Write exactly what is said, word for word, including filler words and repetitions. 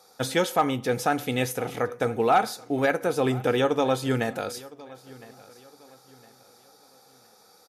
l'il·luminació es fa mitjançant finestres rectangulars obertes a l'interior de les llunetes.